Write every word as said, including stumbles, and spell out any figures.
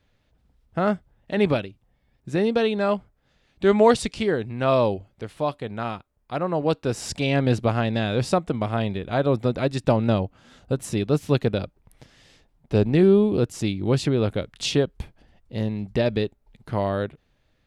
Huh? Anybody? Does anybody know? They're more secure. No, they're fucking not. I don't know what the scam is behind that. There's something behind it. I don't. I just don't know. Let's see. Let's look it up. The new. Let's see. What should we look up? Chip and debit card.